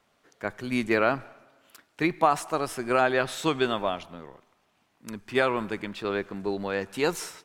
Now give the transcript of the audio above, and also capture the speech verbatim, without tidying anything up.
как лидера, три пастора сыграли особенно важную роль. Первым таким человеком был мой отец,